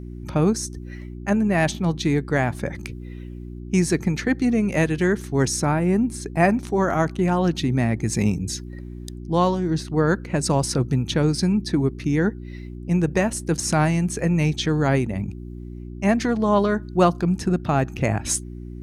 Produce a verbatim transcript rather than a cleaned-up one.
Post, and the National Geographic. He's a contributing editor for Science and for Archaeology magazines. Lawler's work has also been chosen to appear in the Best of Science and Nature Writing. Andrew Lawler, welcome to the podcast.